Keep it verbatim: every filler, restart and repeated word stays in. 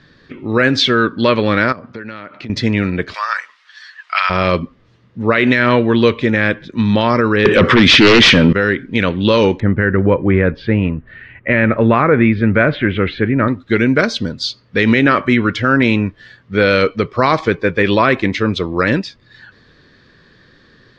rents are leveling out. They're not continuing to climb. Uh, right now, we're looking at moderate appreciation, very, you know, low compared to what we had seen. And a lot of these investors are sitting on good investments. They may not be returning the the profit that they like in terms of rent,